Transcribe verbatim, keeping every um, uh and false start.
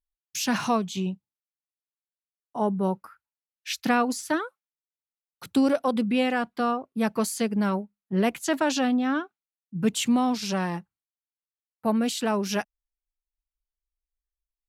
przechodzi obok Straussa, który odbiera to jako sygnał lekceważenia. Być może pomyślał, że